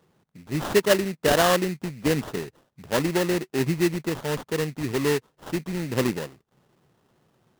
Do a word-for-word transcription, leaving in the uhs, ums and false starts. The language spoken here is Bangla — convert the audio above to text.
গ্রীষ্মকালীন প্যারা অলিম্পিক গেমসে ভলিবলের অভিযোজিত সংস্করণটি হল শিপিং ভলিবল।